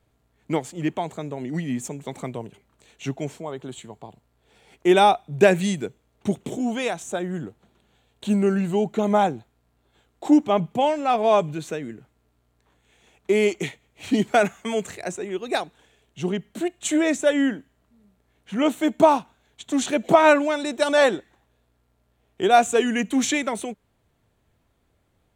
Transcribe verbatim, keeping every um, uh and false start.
Non, il n'est pas en train de dormir. Oui, il est sans doute en train de dormir. Je confonds avec le suivant, pardon. Et là, David, pour prouver à Saül qu'il ne lui veut aucun mal, coupe un pan de la robe de Saül. Et il va la montrer à Saül. Regarde, j'aurais pu tuer Saül. Je ne le fais pas. Je ne toucherai pas loin de l'Éternel. Et là, Saül est touché dans son...